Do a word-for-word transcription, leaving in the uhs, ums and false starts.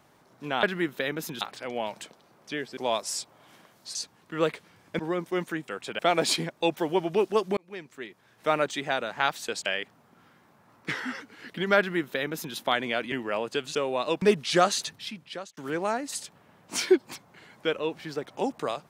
Nah, I had to be famous and just, I won't. Seriously, lost. We were like, Oprah Winfrey today. Found out she, Oprah Winfrey, found out she had a half-sister. Can you imagine being famous and just finding out new relatives? So, uh, they just, she just realized that, oh, she's like, Oprah